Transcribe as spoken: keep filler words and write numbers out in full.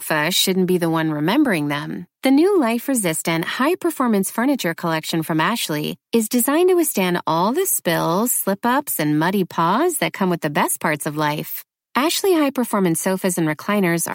breakfast shouldn't be the one remembering them. The new life-resistant, high-performance furniture collection from Ashley is designed to withstand all the spills, slip-ups, and muddy paws that come with the best parts of life. Ashley high-performance sofas and recliners